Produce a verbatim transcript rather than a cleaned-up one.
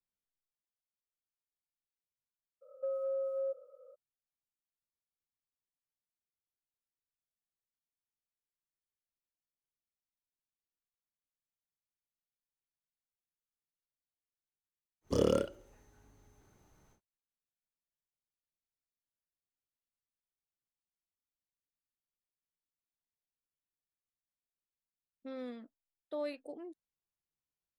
Ừ, tôi cũng